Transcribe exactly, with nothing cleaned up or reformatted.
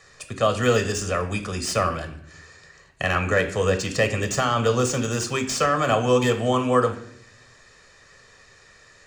because really this is our weekly sermon. And I'm grateful that you've taken the time to listen to this week's sermon. I will give one word of